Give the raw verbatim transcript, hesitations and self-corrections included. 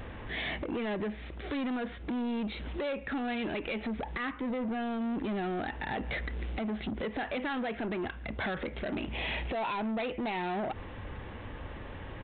you know, just freedom of speech, Bitcoin, like it's just activism, you know, I, I just, it's, it sounds like something perfect for me. So I'm right now